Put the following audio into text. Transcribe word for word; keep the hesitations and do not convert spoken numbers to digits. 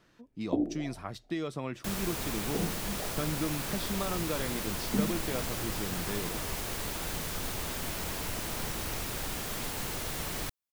이 업주인 사십 대 여성을 흉기로 찌르고 현금 팔십만 원가량이 든 지갑을 빼앗아 도주했는데요.